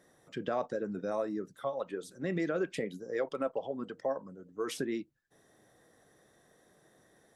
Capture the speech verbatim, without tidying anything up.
to adopt that in the value of the colleges. And they made other changes. They opened up a whole new department of diversity,